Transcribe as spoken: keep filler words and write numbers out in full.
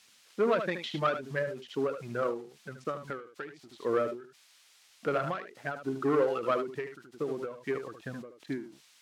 Still, I think she might have managed to let me know, in some periphrasis or other, that I might have the girl if I would take her to Philadelphia or Timbuktu.